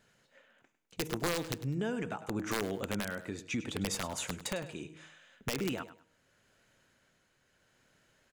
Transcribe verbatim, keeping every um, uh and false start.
If the world had known about the withdrawal of America's Jupiter missiles from Turkey, maybe the